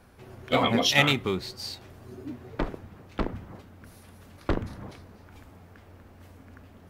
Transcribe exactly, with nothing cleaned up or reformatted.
Don't have much time. Any boosts.